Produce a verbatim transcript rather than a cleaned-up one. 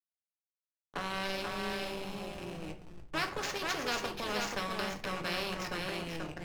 Para conscientizar a população, né, também sobre